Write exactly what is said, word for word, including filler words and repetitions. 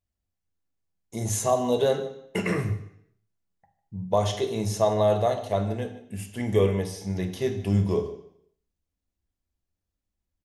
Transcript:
insanların başka insanlardan kendini üstün görmesindeki duygu.